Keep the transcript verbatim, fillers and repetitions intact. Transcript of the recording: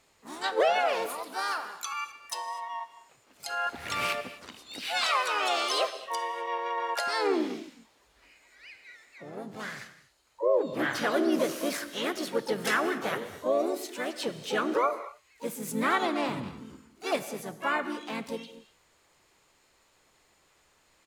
Raz, dwa. Hej! Mm. You're telling me that this ant is what devoured that whole stretch of jungle? This is not an ant. This is a Barbie antic